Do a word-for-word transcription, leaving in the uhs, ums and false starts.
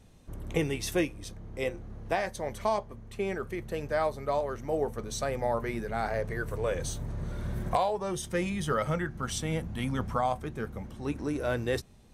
in these fees. And that's on top of ten or fifteen thousand dollars more for the same R V that I have here for less. All those fees are one hundred percent dealer profit. They're completely unnecessary.